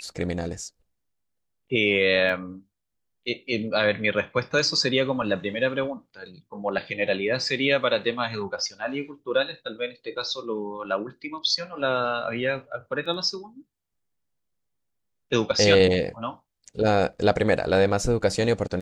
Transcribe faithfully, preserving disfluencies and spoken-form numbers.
criminales. Eh, eh, eh, a ver, mi respuesta a eso sería como en la primera pregunta, el- como la generalidad sería para temas educacionales y culturales, tal vez en este caso lo- la última opción o la había, ¿cuál era la segunda? Educación, Eh, ¿o no? la, la primera, la de más educación y oportunidades.